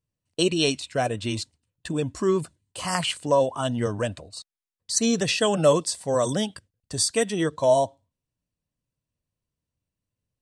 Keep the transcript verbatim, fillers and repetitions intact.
eighty-eight strategies to improve cash flow on your rentals. See the show notes for a link to schedule your call